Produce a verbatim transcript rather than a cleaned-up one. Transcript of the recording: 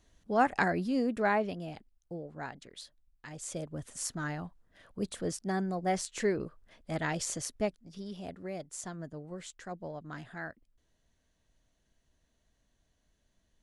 "What are you driving at, Old Rogers?" I said with a smile, which was none the less true that I suspected he had read some of the worst trouble of my heart.